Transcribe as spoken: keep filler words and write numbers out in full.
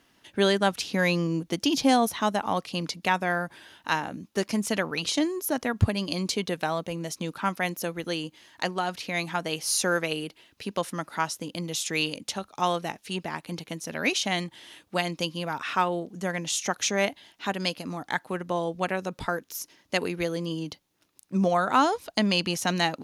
Really loved hearing the details, how that all came together, um, the considerations that they're putting into developing this new conference. So really, I loved hearing how they surveyed people from across the industry, took all of that feedback into consideration when thinking about how they're going to structure it, how to make it more equitable, what are the parts that we really need more of, and maybe some that